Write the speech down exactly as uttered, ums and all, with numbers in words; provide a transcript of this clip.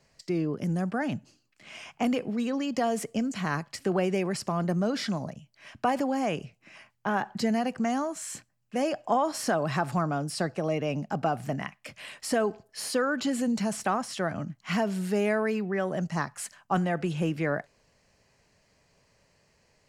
do in their brain. And it really does impact the way they respond emotionally. By the way, uh, genetic males, they also have hormones circulating above the neck. So surges in testosterone have very real impacts on their behavior.